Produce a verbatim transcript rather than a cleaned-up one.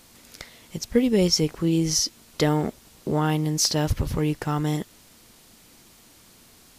It's pretty basic. Please don't whine and stuff before you comment.